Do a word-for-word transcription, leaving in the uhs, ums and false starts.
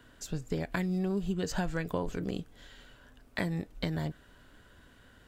was there. I knew he was hovering over me, and and I